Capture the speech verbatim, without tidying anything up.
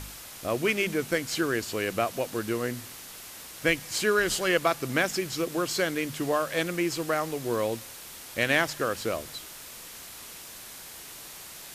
Uh, we need to think seriously about what we're doing. Think seriously about the message that we're sending to our enemies around the world, and ask ourselves,